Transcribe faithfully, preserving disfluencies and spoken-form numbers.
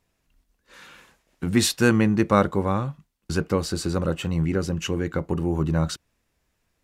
Vy jste Mindy Parková? Zeptal se se zamračeným výrazem člověka po dvou hodinách.